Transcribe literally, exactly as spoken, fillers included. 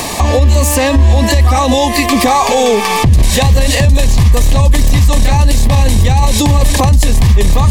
Und das Sam und der K M O kriegt ein K O. Ja, dein Image, das glaub ich dir so gar nicht, Mann. Ja, du hast Punches im Wach